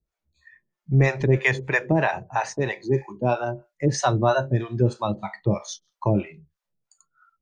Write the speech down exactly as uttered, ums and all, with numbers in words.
Mentre que es prepara a ser executada, és salvada per un dels malfactors, Colin.